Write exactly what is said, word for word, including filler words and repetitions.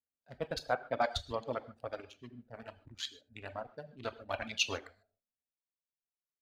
Aquest estat quedà exclòs de la confederació juntament amb Prússia, Dinamarca i la Pomerània sueca.